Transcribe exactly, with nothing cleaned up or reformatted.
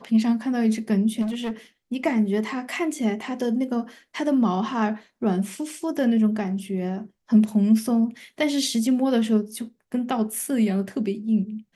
平常看到一只梗犬，就是你感觉它看起来它的那个它的毛哈软乎乎的那种感觉，很蓬松，但是实际摸的时候就跟倒刺一样的特别硬。